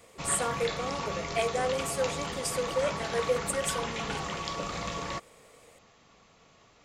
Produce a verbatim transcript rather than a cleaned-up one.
Sans répondre, aida l'insurgé qu'il sauvait à revêtir son numéro.